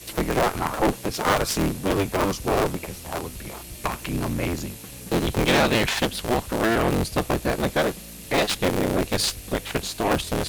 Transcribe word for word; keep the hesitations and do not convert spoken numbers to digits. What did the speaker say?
figured out, and I hope this Odyssey really goes well, because that would be fucking amazing. And you can get out of there, ships walk around and stuff like that, and I gotta ask you, I mean, like, is, like, should Star Citizen